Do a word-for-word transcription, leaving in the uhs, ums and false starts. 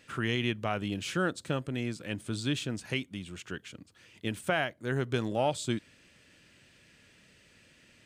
created by the insurance companies, and physicians hate these restrictions. In fact, there have been lawsuits